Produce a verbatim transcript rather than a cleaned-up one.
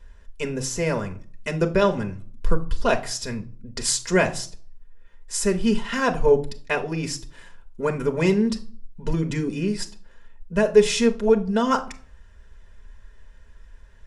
in the sailing, and the bellman, perplexed and distressed, said he had hoped at least, when the wind blew due east, that the ship would not